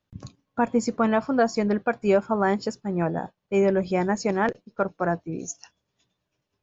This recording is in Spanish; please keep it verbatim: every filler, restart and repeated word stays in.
Participó en la fundación del partido Falange Española, de ideología nacional y corporativista.